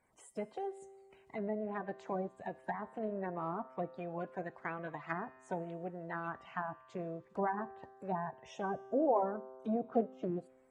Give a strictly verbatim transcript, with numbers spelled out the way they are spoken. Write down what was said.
stitches, and then you have a choice of fastening them off like you would for the crown of the hat, so you would not have to graft that shut, or you could choose